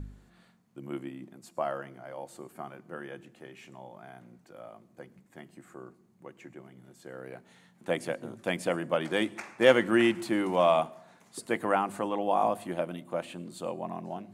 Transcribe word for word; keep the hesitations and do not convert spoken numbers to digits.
the movie inspiring. I also found it very educational, and um, thank, thank you for what you're doing in this area. Thanks, thanks everybody. They, they have agreed to uh, stick around for a little while if you have any questions uh, one-on-one.